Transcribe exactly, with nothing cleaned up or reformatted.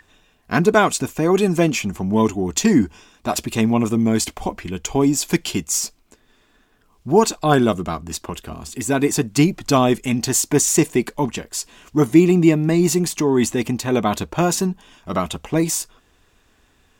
and about the failed invention from World War Two that became one of the most popular toys for kids. What I love about this podcast is that it's a deep dive into specific objects, revealing the amazing stories they can tell about a person, about a place,